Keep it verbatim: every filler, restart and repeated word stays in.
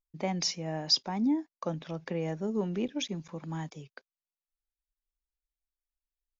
Sentència a Espanya contra el creador d'un virus informàtic.